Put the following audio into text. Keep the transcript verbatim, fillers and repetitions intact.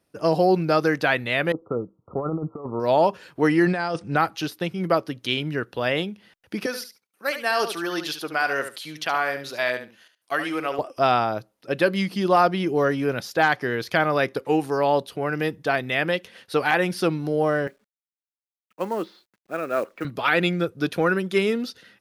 a whole nother dynamic to tournaments overall, where you're now not just thinking about the game you're playing, because right now it's really just a matter of queue times and are you in a uh, a W Q lobby or are you in a stacker is kind of like the overall tournament dynamic. So adding some more, almost, I don't know, combining the, the tournament games